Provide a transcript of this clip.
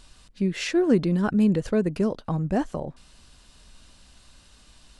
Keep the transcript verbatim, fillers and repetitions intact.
You surely do not mean to throw the guilt on Bethel.